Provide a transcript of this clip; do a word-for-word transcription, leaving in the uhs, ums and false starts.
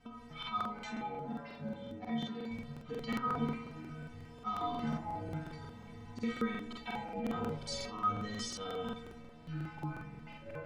how to actually put down um, different notes on this uh,